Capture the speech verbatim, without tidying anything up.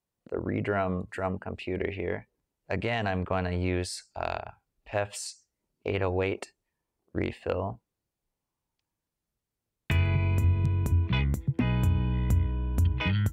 the redrum drum computer here. Again, I'm going to use uh, P E F's eight oh eight refill.